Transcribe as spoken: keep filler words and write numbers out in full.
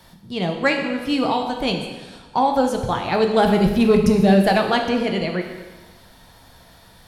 you know, rate and review, all the things. All those apply. I would love it if you would do those. I don't like to hit it every